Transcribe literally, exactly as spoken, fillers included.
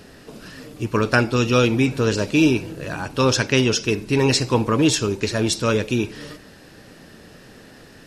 Y por lo tanto yo invito desde aquí a todos aquellos que tienen ese compromiso y que se ha visto hoy aquí